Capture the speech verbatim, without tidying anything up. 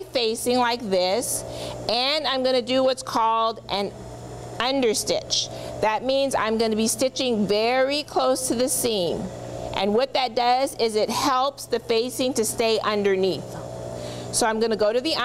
facing like this, and I'm going to do what's called an understitch. That means I'm going to be stitching very close to the seam, and what that does is it helps the facing to stay underneath. So I'm going to go to the